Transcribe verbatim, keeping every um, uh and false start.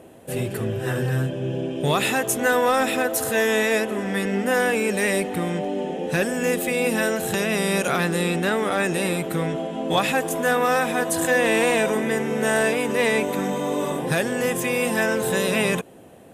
فيكم هلا وحدنا واحد خير منا إليكم، هل فيها الخير علينا وعليكم. وحدنا واحد خير منا إليكم، هل فيها الخير